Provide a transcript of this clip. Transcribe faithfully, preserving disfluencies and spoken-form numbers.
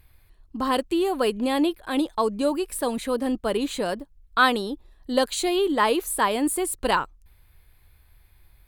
भारतीय वैज्ञानिक आणि औद्योगिक संशोधन परिषद आणि लक्षई लाइफ सायन्सेस प्रा.